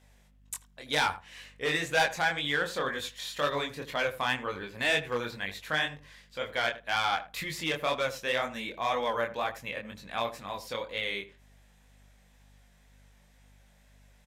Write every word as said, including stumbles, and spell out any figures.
yeah, it is that time of year, so we're just struggling to try to find where there's an edge, where there's a nice trend. So I've got uh, two C F L bets today on the Ottawa Red Blacks and the Edmonton Elks, and also a